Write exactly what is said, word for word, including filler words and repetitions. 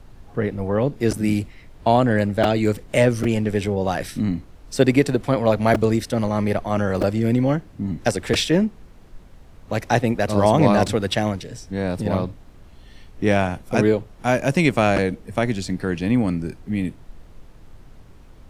right in the world is the honor and value of every individual life. Mm. So to get to the point where like my beliefs don't allow me to honor or love you anymore mm. as a Christian, like I think that's oh, wrong, that's and that's where the challenge is. Yeah, that's wild. Know? Yeah, for I, real. I, I think if I if I could just encourage anyone that I mean,